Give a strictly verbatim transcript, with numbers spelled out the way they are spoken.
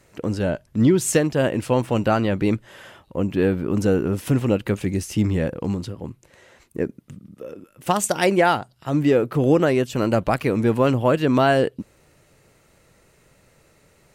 unser News Center in Form von Dania Behm und äh, unser fünfhundertköpfiges Team hier um uns herum. Äh, fast ein Jahr haben wir Corona jetzt schon an der Backe und wir wollen heute mal